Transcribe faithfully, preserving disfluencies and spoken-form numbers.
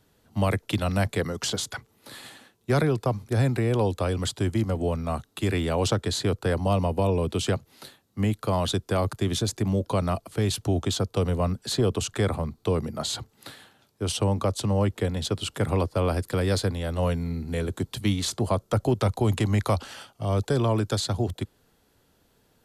markkinanäkemyksestä. Jarilta ja Henri Elolta ilmestyi viime vuonna kirja Osakesijoittajan maailmanvalloitus ja Mika on sitten aktiivisesti mukana Facebookissa toimivan sijoituskerhon toiminnassa. Jos on katsonut oikein, niin sijoituskerholla tällä hetkellä jäseniä noin neljäkymmentäviisituhatta kutakuinkin. Mika, teillä oli tässä huhti